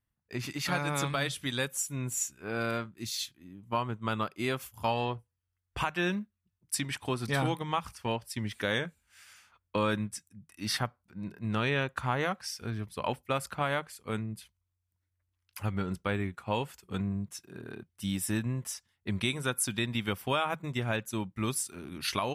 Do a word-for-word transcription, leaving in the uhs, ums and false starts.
Ich, ich hatte ähm. zum Beispiel letztens, äh, ich war mit meiner Ehefrau paddeln, ziemlich große ja. Tour gemacht, war auch ziemlich geil. Und ich habe neue Kajaks, also ich habe so Aufblaskajaks und haben wir uns beide gekauft und äh, die sind im Gegensatz zu denen, die wir vorher hatten, die halt so bloß äh, Schlauch